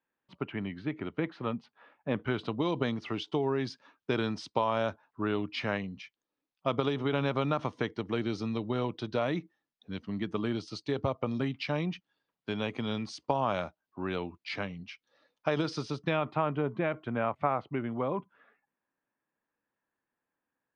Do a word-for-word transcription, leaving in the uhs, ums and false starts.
between executive excellence and personal well-being through stories that inspire real change. I believe we don't have enough effective leaders in the world today, and if we can get the leaders to step up and lead change, then they can inspire real change. Hey, listeners, it's now time to adapt in our fast-moving world.